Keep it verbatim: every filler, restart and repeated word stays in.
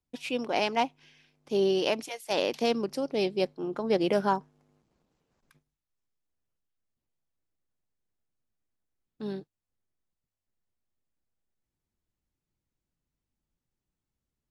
stream của em đấy. Thì em chia sẻ thêm một chút về việc công việc ấy được không? Ừ.